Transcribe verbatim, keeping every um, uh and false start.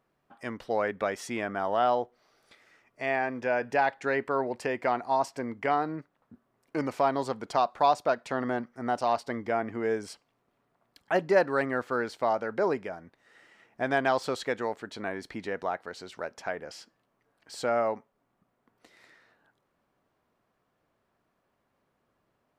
employed by C M L L. And uh, Dak Draper will take on Austin Gunn in the finals of the Top Prospect Tournament. And that's Austin Gunn, who is a dead ringer for his father, Billy Gunn. And then also scheduled for tonight is P J Black versus Rhett Titus. So